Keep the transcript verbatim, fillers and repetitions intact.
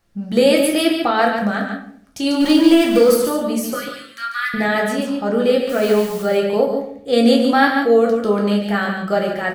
ब्लेजले पार्कमा ट्युरिङले दोस्रो विश्वयुद्धमा नाजीहरूले प्रयोग गरेको एनिग्मा कोड तोड्ने काम गरेका